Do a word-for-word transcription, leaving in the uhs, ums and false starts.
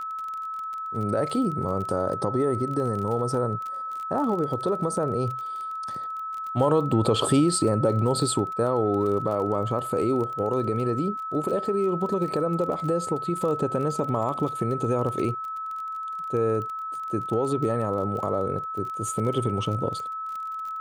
ده اكيد، ما انت طبيعي جدا ان هو مثلا، لا هو بيحط لك مثلا ايه، مرض وتشخيص يعني دايجنوسيس وبتاع وبقى- ومش عارفه ايه والحوارات الجميله دي، وفي الاخر يربط لك الكلام ده باحداث لطيفه تتناسب مع عقلك في ان انت تعرف ايه، ت- تتواظب يعني على الم- على انك تستمر في المشاهده اصلا.